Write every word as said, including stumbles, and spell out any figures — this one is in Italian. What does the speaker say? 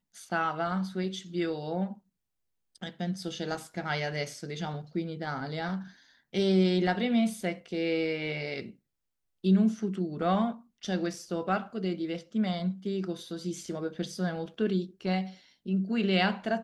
stava su H B O e penso c'è la Sky adesso, diciamo qui in Italia, e la premessa è che in un futuro c'è questo parco dei divertimenti costosissimo per persone molto ricche in cui le attrazioni